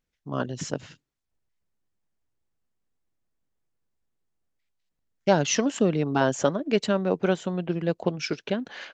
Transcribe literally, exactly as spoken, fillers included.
maalesef. Ya, şunu söyleyeyim ben sana, geçen bir operasyon müdürüyle konuşurken